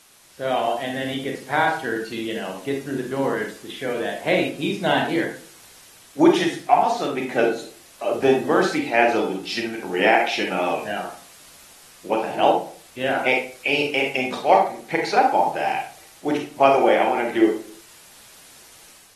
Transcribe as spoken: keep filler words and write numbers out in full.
So, and then he gets past her to, you know, get through the doors to show that, hey, he's not here. Which is awesome because uh, then Mercy has a legitimate reaction of, yeah. what the hell? Yeah. And, and, and Clark picks up on that. Which, by the way, I want to do